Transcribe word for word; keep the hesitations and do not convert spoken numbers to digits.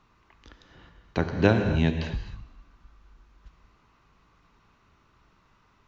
Тогда нет.